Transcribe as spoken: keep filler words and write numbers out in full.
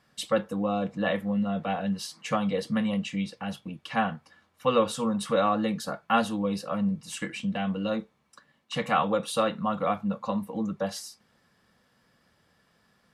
spread the word, let everyone know about it, and just try and get as many entries as we can. Follow us all on Twitter. Our links, are, as always, are in the description down below. Check out our website, my great iphone dot com, for all the best